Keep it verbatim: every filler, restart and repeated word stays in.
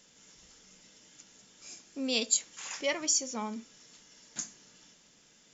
меч первый сезон